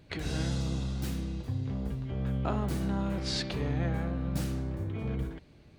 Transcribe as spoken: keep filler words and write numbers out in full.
Girl, I'm not scared.